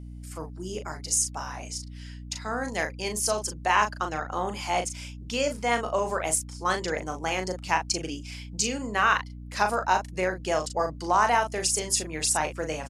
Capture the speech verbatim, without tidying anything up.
for we are despised. Turn their insults back on their own heads. Give them over as plunder in the land of captivity. Do not cover up their guilt or blot out their sins from your sight, for they have